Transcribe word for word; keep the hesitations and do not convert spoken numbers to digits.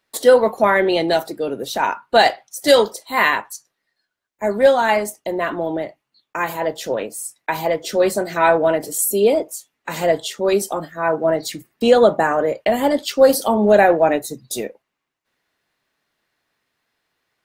still requiring me enough to go to the shop, but still tapped. I realized in that moment I had a choice. I had a choice on how I wanted to see it. I had a choice on how I wanted to feel about it, and I had a choice on what I wanted to do.